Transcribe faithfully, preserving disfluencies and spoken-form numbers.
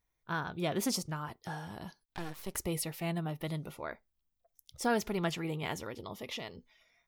Um, yeah, this is just not uh, a fic space or fandom I've been in before. So I was pretty much reading it as original fiction.